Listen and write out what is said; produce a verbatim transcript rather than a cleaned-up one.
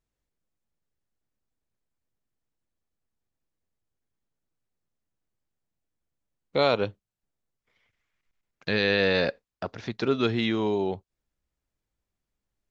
Cara, é, a Prefeitura do Rio